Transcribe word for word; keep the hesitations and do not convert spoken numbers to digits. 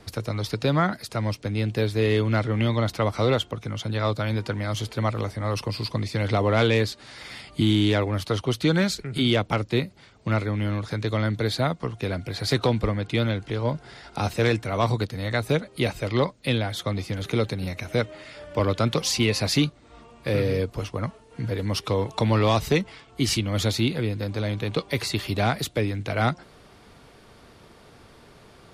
tratando este tema. Estamos pendientes de una reunión con las trabajadoras porque nos han llegado también determinados extremos relacionados con sus condiciones laborales y algunas otras cuestiones. Uh-huh. Y aparte, una reunión urgente con la empresa porque la empresa se comprometió en el pliego a hacer el trabajo que tenía que hacer y hacerlo en las condiciones que lo tenía que hacer. Por lo tanto, si es así, eh, uh-huh. pues bueno, veremos co- cómo lo hace, y si no es así, evidentemente el Ayuntamiento exigirá, expedientará